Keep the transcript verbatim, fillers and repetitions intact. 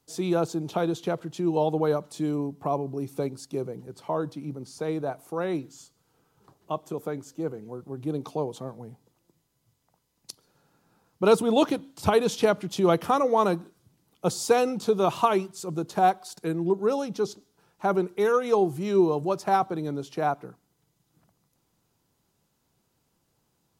see us in Titus chapter two all the way up to probably Thanksgiving. It's hard to even say that phrase up till Thanksgiving. We're, we're getting close, aren't we? But as we look at Titus chapter two, I kind of want to ascend to the heights of the text and really just have an aerial view of what's happening in this chapter.